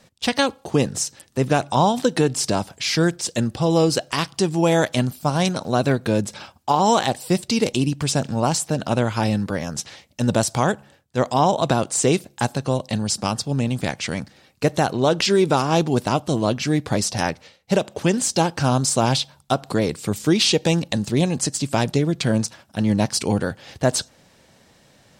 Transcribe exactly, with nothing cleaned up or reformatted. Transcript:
Check out Quince. They've got all the good stuff, shirts and polos, activewear, and fine leather goods, all at fifty to eighty percent less than other high-end brands. And the best part? They're all about safe, ethical, and responsible manufacturing. Get that luxury vibe without the luxury price tag. Hit up quince.com slash upgrade for free shipping and three sixty-five day returns on your next order. That's